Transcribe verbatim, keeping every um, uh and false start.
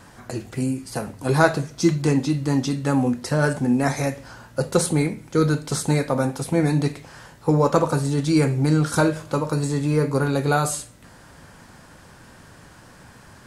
البي سبعة. الهاتف جدا جدا جدا ممتاز من ناحية التصميم، جودة التصنيع. طبعا التصميم عندك هو طبقة زجاجية من الخلف وطبقة زجاجية جوريلا جلاس